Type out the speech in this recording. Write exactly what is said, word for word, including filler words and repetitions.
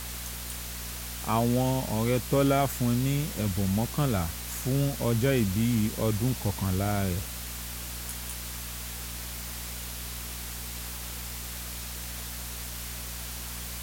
Àwọn ọ̀rẹ́ Tọ́lá fún ní ẹ̀bùn mọ́kànlá fún ọjọ́ ìbí ọdún kọkànlá rẹ̀.